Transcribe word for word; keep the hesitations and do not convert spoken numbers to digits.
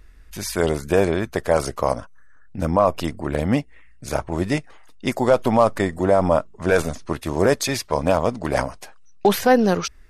са се разделяли така закона на малки и големи заповеди и когато малка и голяма влезнат в противоречие, изпълняват голямата. Освен нарушението